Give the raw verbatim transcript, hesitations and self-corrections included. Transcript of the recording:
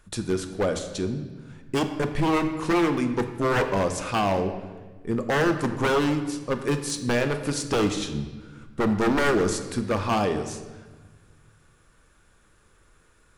to this question, it appeared clearly before us how, in all the grades of its manifestation, from the lowest to the highest,